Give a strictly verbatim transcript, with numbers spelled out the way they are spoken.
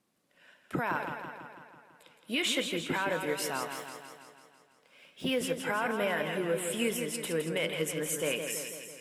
Proud. You should be proud of yourself. He is a proud man who refuses to admit his mistakes.